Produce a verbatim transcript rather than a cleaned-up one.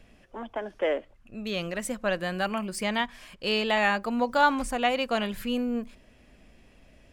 ¿Cómo están ustedes? Bien, gracias por atendernos, Luciana. Eh, la convocábamos al aire con el fin